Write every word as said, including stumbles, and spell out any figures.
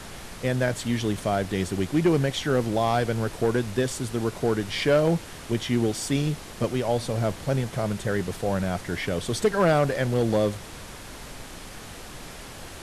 and that's usually five days a week. We do a mixture of live and recorded. This is the recorded show, which you will see, but we also have plenty of commentary before and after show. So stick around, and we'll love